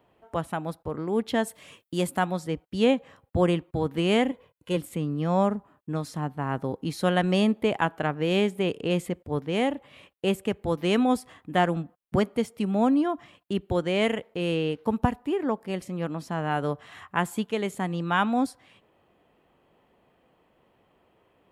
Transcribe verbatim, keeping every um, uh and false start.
pasamos por luchas y estamos de pie por el poder que el Señor nos ha dado. Y solamente a través de ese poder es que podemos dar un buen testimonio y poder eh, compartir lo que el Señor nos ha dado. Así que les animamos